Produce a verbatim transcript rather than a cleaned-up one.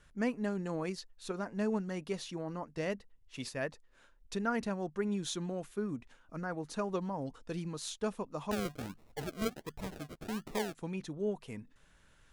"Make no noise, so that no one may guess you are not dead," she said. "Tonight I will bring you some more food, and I will tell the mole that he must stuff up the hole again, or it makes the passage too cold for me to walk in."